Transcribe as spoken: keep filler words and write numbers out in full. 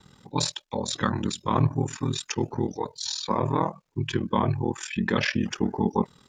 Ostausgang des Bahnhofes Tokorozawa und dem Bahnhof Higashi-Tokorozawa.